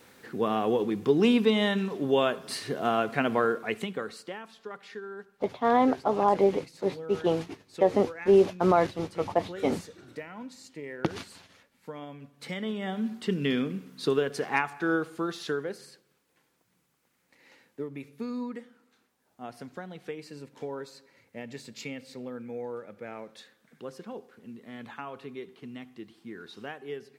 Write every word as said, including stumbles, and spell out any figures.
uh, what we believe in, what uh, kind of our, I think, our staff structure. The time allotted for speaking doesn't leave a margin for questions. Downstairs from ten a.m. to noon, so that's after first service. There will be food, uh, some friendly faces, of course, and just a chance to learn more about Blessed Hope and, and how to get connected here. So that is